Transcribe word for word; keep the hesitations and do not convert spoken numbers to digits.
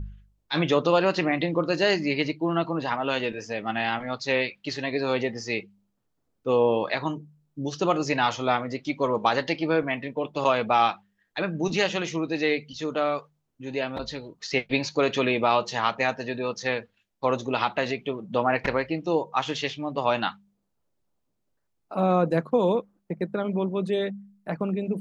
আমি যতবারই হচ্ছে মেনটেন করতে চাই দেখেছি কোনো না কোনো ঝামেলা হয়ে যেতেছে, মানে আমি হচ্ছে কিছু না কিছু হয়ে যেতেছি। তো এখন বুঝতে পারতেছি না আসলে আমি যে কি করব, বাজেটটা কিভাবে মেনটেন করতে হয়। বা আমি বুঝি আসলে শুরুতে যে কিছুটা যদি আমি হচ্ছে সেভিংস করে চলি বা হচ্ছে হাতে হাতে যদি হচ্ছে খরচগুলো হাতটা যে একটু দমায় রাখতে পারি, কিন্তু আসলে শেষ পর্যন্ত হয় না। আহ দেখো, সেক্ষেত্রে আমি বলবো যে এখন কিন্তু